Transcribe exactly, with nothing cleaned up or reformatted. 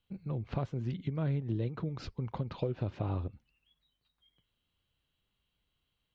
umfassen sie immerhin Lenkungs- und Kontrollverfahren.